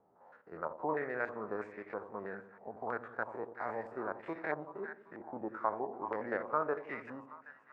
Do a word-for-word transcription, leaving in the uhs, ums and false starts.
Et ben pour les ménages modestes et classes moyennes, on pourrait tout à fait avancer la totalité du coût des travaux. Aujourd'hui, il y a plein d'aides publiques